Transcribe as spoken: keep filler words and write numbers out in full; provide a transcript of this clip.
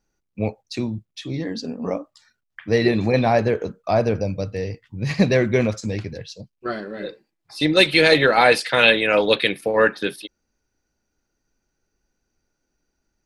one, two two years in a row. They didn't win either either of them, but they they were good enough to make it there. So right, right. Seemed like you had your eyes kind of, you know, looking forward to the future.